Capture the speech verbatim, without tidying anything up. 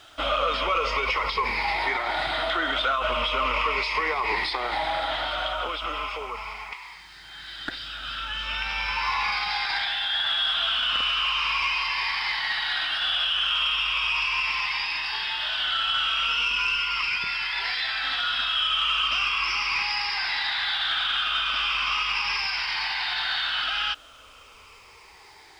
As well as the tracks on, you know, previous albums, you know, previous three albums, so always moving forward.